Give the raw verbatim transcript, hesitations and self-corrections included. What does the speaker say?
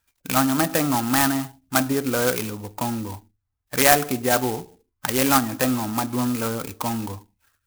Lonyo me te ngom mene madit loyo I lobo Congo. Real Kijabo aye lonyo te ngom madwong loyo I Congo.